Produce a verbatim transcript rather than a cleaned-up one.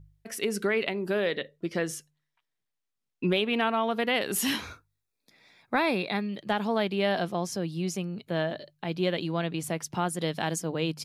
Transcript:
is great and good, because maybe not all of it is. Right. And that whole idea of also using the idea that you want to be sex positive as a way